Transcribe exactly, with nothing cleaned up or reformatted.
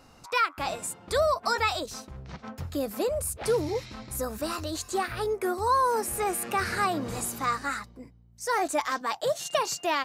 Stärker ist, du oder ich. Gewinnst du, so werde ich dir ein großes Geheimnis verraten. Sollte aber ich der Stärkere